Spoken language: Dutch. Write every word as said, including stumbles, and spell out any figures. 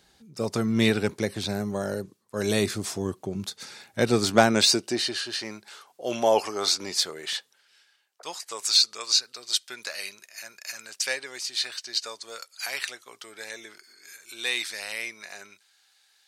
dat er meerdere plekken zijn waar, waar leven voorkomt. He, dat is bijna statistisch gezien onmogelijk als het niet zo is. Toch? Dat is, dat is, dat is punt één. En, en het tweede wat je zegt is dat we eigenlijk door de hele leven heen en